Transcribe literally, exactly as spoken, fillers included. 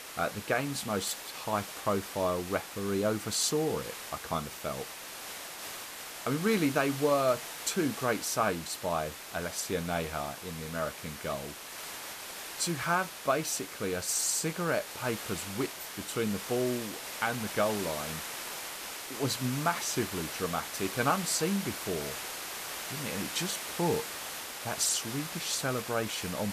Uh, the game's most high-profile referee oversaw it, I kind of felt. I mean, really, they were two great saves by Alessia Neja in the American goal. To have basically a cigarette paper's width between the ball and the goal line, it was massively dramatic and unseen before, didn't it? And it just put that Swedish celebration on